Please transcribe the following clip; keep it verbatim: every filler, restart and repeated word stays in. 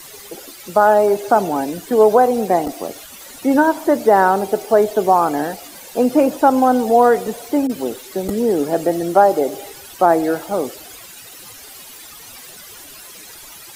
by someone to a wedding banquet, do not sit down at the place of honor in case someone more distinguished than you have been invited by your host.